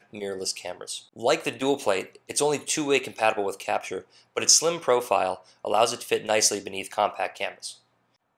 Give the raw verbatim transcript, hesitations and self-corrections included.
mirrorless cameras. Like the dual plate, it's only two-way compatible with capture, but its slim profile allows it to fit nicely beneath compact cameras.